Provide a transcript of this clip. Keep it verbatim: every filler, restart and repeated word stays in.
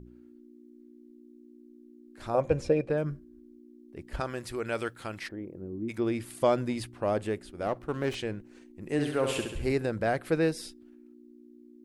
compensate them. They come into another country and illegally fund these projects without permission, and Israel should pay them back for this.